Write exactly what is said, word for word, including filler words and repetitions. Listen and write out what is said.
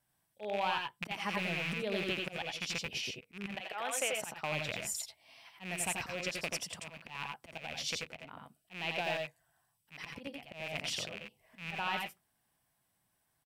or they're having a really big relationship issue, and they go and see a psychologist, and the psychologist wants to talk about their relationship with their mum, and they go, I'm happy to get there eventually, but I've